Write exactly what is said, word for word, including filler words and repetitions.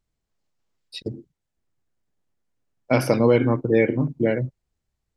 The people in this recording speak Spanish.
Sí. Hasta no ver, no creer, ¿no? Claro.